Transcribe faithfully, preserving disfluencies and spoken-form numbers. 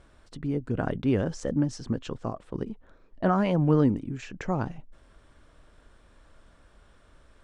"To be a good idea," said Missus Mitchell thoughtfully, "and I am willing that you should try."